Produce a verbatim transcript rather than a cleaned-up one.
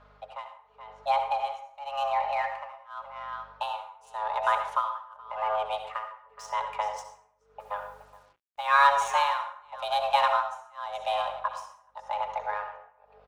because the airplane is sitting in your ear canal now, and so it might fall out, and then you'd be kind of upset because, you know, they are on sale. If you didn't get them on sale, you'd be upset if they hit the ground.